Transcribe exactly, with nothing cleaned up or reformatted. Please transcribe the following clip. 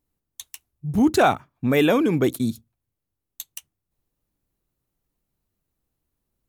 Buta mai launin baƙi.